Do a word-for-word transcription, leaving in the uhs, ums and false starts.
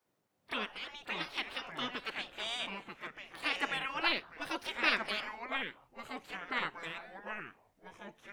ก่อนหน้านี้ก็เห็นทำตัวปกติดีใครจะไปรู้ล่ะว่าเขาคิดแบบนี้ว่าเขาคิดแบบนี้ว่าเขาคิด